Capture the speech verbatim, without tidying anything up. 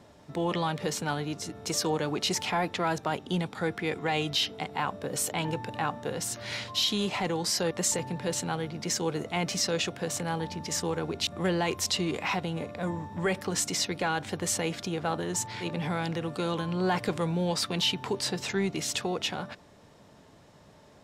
borderline personality disorder, which is characterised by inappropriate rage outbursts, anger outbursts. She had also the second personality disorder, antisocial personality disorder, which relates to having a reckless disregard for the safety of others, even her own little girl, and lack of remorse when she puts her through this torture.